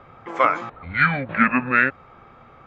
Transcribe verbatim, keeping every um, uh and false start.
Fine, you get in there.